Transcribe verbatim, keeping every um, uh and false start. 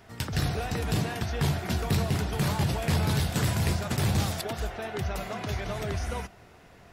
Plenty of attention. He's gone off his own halfway line. He's had one defender. He's had a knock like another. He's still.